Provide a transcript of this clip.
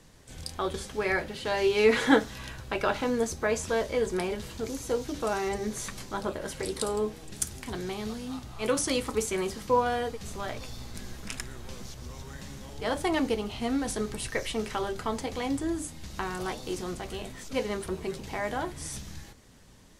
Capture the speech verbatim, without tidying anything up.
I'll just wear it to show you. I got him this bracelet. It is made of little silver bones. I thought that was pretty cool. Kind of manly. And also you've probably seen these before. It's like... The other thing I'm getting him is some prescription coloured contact lenses. Uh, like these ones I guess. I'm getting them from Pinky Paradise.